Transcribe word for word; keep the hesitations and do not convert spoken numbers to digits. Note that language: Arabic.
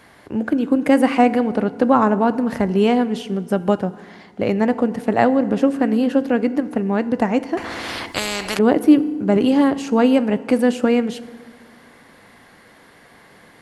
ممكن يكون كذا حاجة مترتبة على بعض مخلياها مش متظبطة، لان انا كنت في الاول بشوفها ان هي شاطرة جدا في المواد بتاعتها، آه، دلوقتي بلاقيها شوية مركزة شوية مش